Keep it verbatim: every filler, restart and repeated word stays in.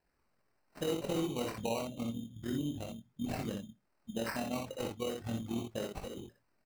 Pelkey was born in Birmingham, Michigan, the son of Edward Henry Pelkey.